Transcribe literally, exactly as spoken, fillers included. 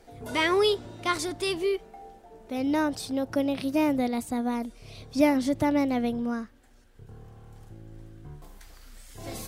Ben oui, car je t'ai vu. Ben non, tu ne connais rien de la savane. Viens, je t'amène avec moi.